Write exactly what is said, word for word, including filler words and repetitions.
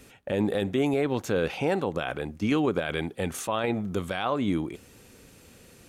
And and being able to handle that and deal with that and, and find the value